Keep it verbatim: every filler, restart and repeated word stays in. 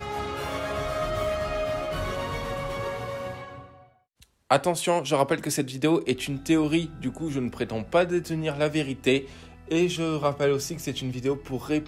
Attention, je rappelle que cette vidéo est une théorie, du coup je ne prétends pas détenir la vérité. Et je rappelle aussi que c'est une vidéo pour répondre